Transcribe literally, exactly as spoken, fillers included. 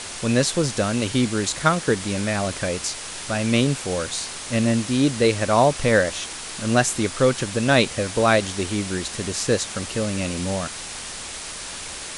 When this was done, the Hebrews conquered the Amalekites by main force, and indeed they had all perished, unless the approach of the night had obliged the Hebrews to desist from killing any more.